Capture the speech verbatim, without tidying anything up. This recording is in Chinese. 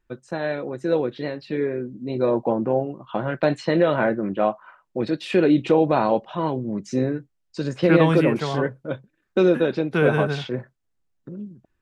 我在我记得我之前去那个广东，好像是办签证还是怎么着，我就去了一周吧，我胖了五斤，就是天天各吃东西种吃。是吗？对对对，真的特别对对对，好吃。